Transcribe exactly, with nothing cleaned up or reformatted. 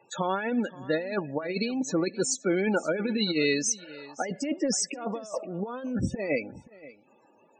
time there waiting to lick the spoon over the years, I did discover one thing.